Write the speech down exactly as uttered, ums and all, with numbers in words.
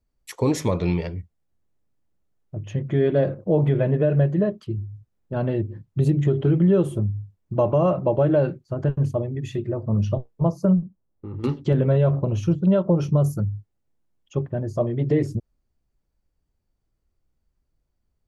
Hiç konuşmadın mı yani? Çünkü öyle o güveni vermediler ki. Yani bizim kültürü biliyorsun. Baba babayla zaten samimi bir şekilde konuşamazsın. Hı hı. İki kelime ya konuşursun ya konuşmazsın. Çok yani samimi değilsin.